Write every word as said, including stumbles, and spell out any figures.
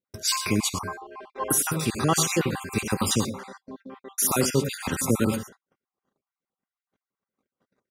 地形地は、さっきフラッシュが言っていた場所に、最初からつながる。